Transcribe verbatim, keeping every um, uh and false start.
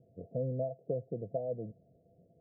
the same access to the Father